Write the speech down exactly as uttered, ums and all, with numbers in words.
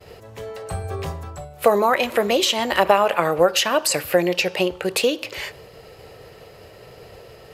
For more information about our workshops or Furniture Paint Boutique,